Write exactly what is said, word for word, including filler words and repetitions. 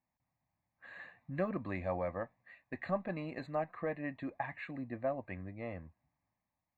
Notably, however, the company is not credited to actually developing the game.